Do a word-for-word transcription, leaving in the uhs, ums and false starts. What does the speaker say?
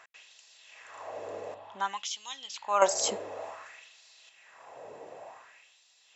на максимальной скорости